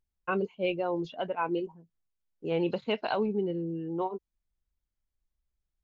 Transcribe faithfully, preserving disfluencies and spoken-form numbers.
اعمل حاجه ومش قادره اعملها. يعني بخاف قوي من النوع.